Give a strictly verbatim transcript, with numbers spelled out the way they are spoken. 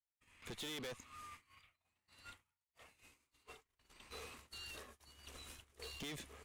Khichdi Beth. Give.